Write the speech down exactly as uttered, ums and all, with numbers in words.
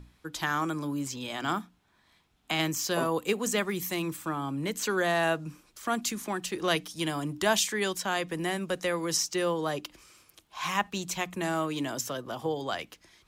town in Louisiana. And so oh. it was everything from Nitzareb, front two forty-two, like, you know, industrial type. And then, but there was still like happy techno, you know, so the whole like